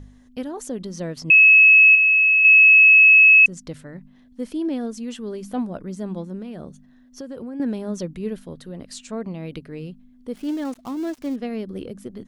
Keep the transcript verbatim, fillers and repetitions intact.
It also deserves notice differ. The females usually somewhat resemble the males, so that when the males are beautiful to an extraordinary degree, the females almost invariably exhibit